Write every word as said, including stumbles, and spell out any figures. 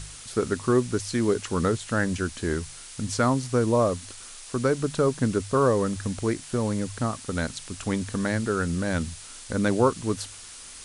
so that the crew of the Sea Witch were no stranger to, and sounds they loved, for they betokened a thorough and complete feeling of confidence between commander and men, and they worked with